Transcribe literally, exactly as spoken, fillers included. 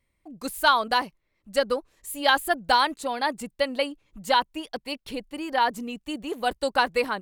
ਗੁੱਸਾ ਆਉਂਦਾ ਹੈ ਜਦੋਂ ਸਿਆਸਤਦਾਨ ਚੋਣਾਂ ਜਿੱਤਣ ਲਈ ਜਾਤੀ ਅਤੇ ਖੇਤਰੀ ਰਾਜਨੀਤੀ ਦੀ ਵਰਤੋਂ ਕਰਦੇ ਹਨ।